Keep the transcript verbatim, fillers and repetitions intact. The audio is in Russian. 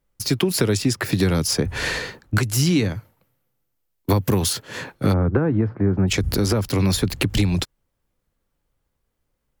Конституции Российской Федерации. Где вопрос, да, если, значит, завтра у нас все-таки примут